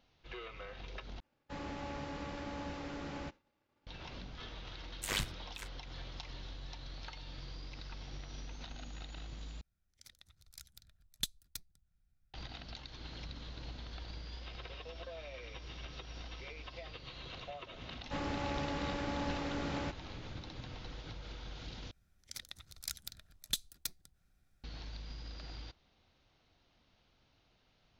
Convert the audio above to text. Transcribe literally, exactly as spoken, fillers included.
Doing there.